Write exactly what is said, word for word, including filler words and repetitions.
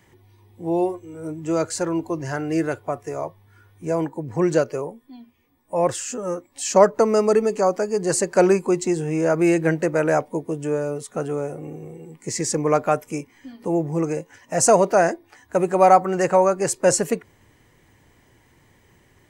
वो जो अक्सर उनको ध्यान नहीं रख पाते हो आप, या उनको भूल जाते हो। और शॉर्ट टर्म मेमोरी में क्या होता है कि जैसे कल ही कोई चीज़ हुई है, अभी एक घंटे पहले आपको कुछ जो है उसका जो है किसी से मुलाकात की तो वो भूल गए। ऐसा होता है, कभी कभार आपने देखा होगा कि स्पेसिफिक